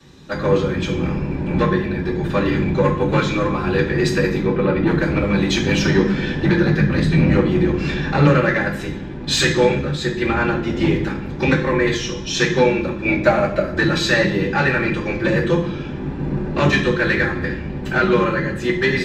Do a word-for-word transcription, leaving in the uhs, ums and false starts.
La cosa, insomma, non va bene, devo fargli un corpo quasi normale, estetico per la videocamera, ma lì ci penso io, li vedrete presto in un mio video. Allora ragazzi, seconda settimana di dieta, come promesso, seconda puntata della serie allenamento completo, oggi tocca alle gambe. Allora ragazzi, i pesi